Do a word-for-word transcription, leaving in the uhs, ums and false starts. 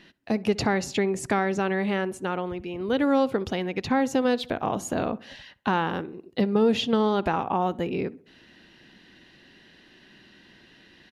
a guitar string scars on her hands, not only being literal from playing the guitar so much, but also um, emotional about all the